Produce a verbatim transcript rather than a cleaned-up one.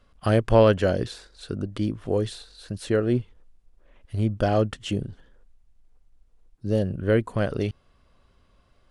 "I apologize," said the deep voice sincerely, and he bowed to June. Then, very quietly,